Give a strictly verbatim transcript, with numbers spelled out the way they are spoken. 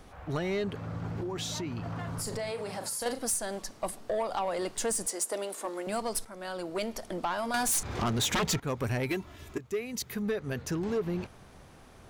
land or sea. Today we have thirty percent of all our electricity stemming from renewables, primarily wind and biomass. On the streets of Copenhagen, the Danes' commitment to living